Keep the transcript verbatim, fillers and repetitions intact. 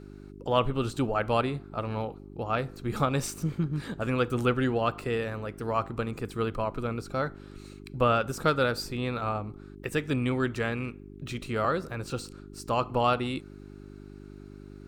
a lot of people just do wide body. I don't know why, to be honest. I think like the Liberty Walk kit and like the Rocket Bunny kit's really popular in this car. But this car that I've seen, um, it's like the newer gen G T Rs, and it's just stock body.